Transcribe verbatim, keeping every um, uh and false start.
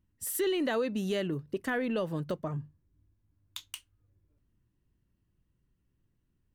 Cylinder wey be yellow dey carry love on top am.